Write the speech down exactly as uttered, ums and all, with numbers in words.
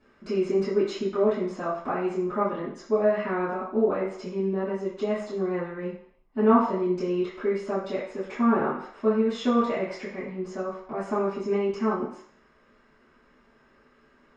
into which he brought himself by his improvidence were, however, always to him matters of jest and raillery, and often, indeed, proved subjects of triumph, for he was sure to extricate himself by some of his many talents.